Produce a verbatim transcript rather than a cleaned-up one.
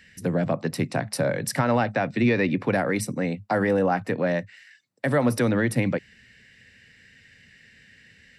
the rev up the tic-tac-toe. It's kind of like that video that you put out recently. I really liked it where everyone was doing the routine, but